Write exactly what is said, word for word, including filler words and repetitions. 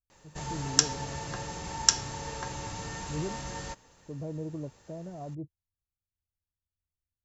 लेकिन तो भाई मेरे को लगता है ना आदि